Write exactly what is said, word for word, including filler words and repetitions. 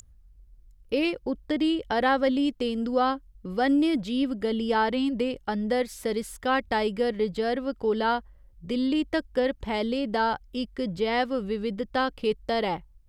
एह् उत्तरी अरावली तेंदुआ वन्यजीव गलियारें दे अंदर सरिस्का टाइगर रिजर्व कोला दिल्ली तक्कर फैले दा इक जैव विविधता खेतर ऐ।